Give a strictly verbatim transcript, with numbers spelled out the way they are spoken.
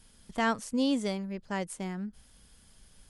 "Without sneezing," replied Sam.